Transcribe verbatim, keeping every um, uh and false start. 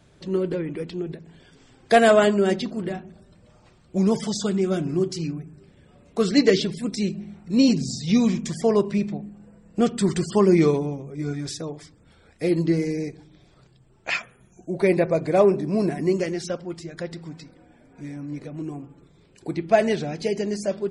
tinoda wendo tinoda kana vanhu achikuda unofoswa nevanhu not iwe, because leadership futi needs you to follow people, not to, to follow your, your yourself. And uh, ukaenda pa ground munhu anenge ane support yakati kuti munyika munomu kuti pane zvaachaita ne support